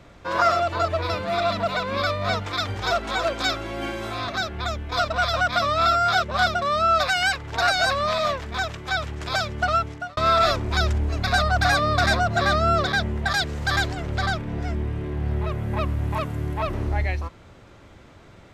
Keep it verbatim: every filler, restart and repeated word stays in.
Bye, guys.